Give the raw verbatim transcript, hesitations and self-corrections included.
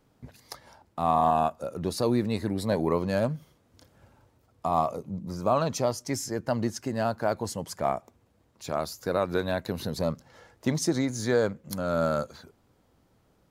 A dosahují v nich různé úrovně. A z valné části je tam vždycky nějaká jako snobská část, která jde nějakým způsobem. Tím chci říct, že